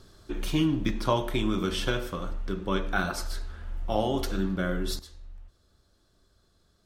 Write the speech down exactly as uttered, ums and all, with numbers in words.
"The king be talking with a shepherd?" the boy asked, awed and embarrassed.